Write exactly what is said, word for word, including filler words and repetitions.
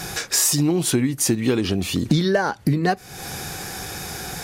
sinon celui de séduire les jeunes filles. Il a une